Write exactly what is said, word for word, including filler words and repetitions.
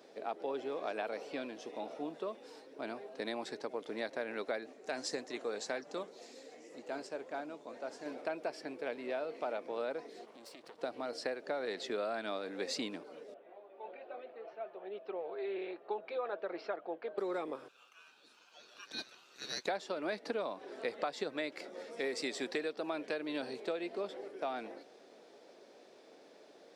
Apoyo a la región en su conjunto. Bueno, tenemos esta oportunidad de estar en un local tan céntrico de Salto y tan cercano, con tanta centralidad para poder, insisto, estar más cerca del ciudadano, del vecino. Concretamente en Salto, ministro, eh, ¿con qué van a aterrizar? ¿Con qué programa? En el caso nuestro, espacios M E C, es decir, si usted lo toma en términos históricos, estaban